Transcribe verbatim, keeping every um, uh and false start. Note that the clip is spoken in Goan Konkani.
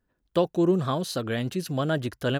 तो करून हांव सगळ्यांचींच मनां जिखतलें